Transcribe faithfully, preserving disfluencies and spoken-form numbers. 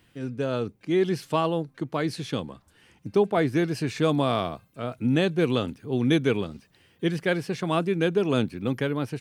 da, que eles falam que o país se chama. Então o país deles se chama uh, Nederland, ou Nederland. Eles querem ser chamados de Nederland, não querem mais ser